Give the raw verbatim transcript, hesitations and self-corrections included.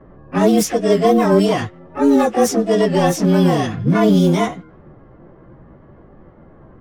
Ayos ka talaga na kuya. Ang lakas mo talaga sa mga mahina.